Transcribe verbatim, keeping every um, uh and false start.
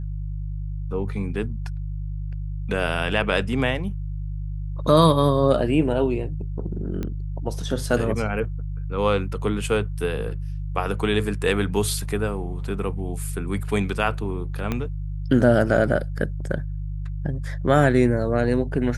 ذا ووكينج ديد ده لعبة قديمة يعني. اه اه آه، قديمة أوي يعني من خمستاشر سنة تقريبا مثلا. عارف، اللي هو انت كل شوية ت- بعد كل ليفل تقابل بوس كده وتضربه في الويك بوينت بتاعته والكلام ده. لا لا لا كانت يعني، ما علينا ما علينا، ممكن